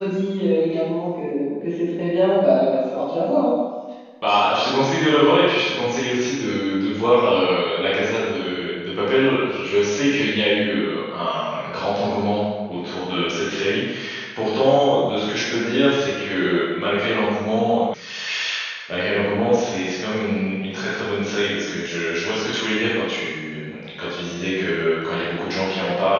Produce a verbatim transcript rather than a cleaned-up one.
dit euh, également que, que c'est très bien, bah va falloir que je la voie, hein. Bah, je te conseille de la voir et puis je te conseille aussi de, de voir euh, La Casa de, de Papel. Je sais qu'il y a eu euh, un grand engouement autour de cette série. Pourtant, de ce que je peux dire, c'est que malgré l'engouement, malgré l'engouement, c'est c'est quand même une, une très très bonne série parce que je, je vois ce que tu voulais dire quand tu quand tu disais que quand il y a beaucoup de gens qui en parlent